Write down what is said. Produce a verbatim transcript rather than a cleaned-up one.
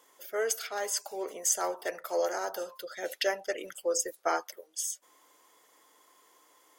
The first high school in southern Colorado to have gender-inclusive bathrooms.